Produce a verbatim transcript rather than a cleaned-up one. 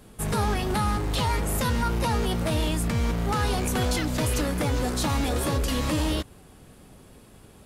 What's going on? Can someone tell me please? Why I'm switching faster than the channels on T V?